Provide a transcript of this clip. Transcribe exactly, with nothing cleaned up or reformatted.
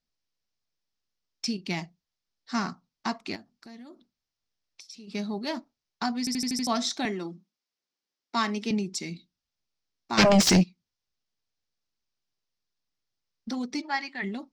ठीक है। हाँ, अब क्या करो? ठीक है, हो गया। अब इसे वॉश कर लो पानी के नीचे, पानी से दो तीन बारी कर लो।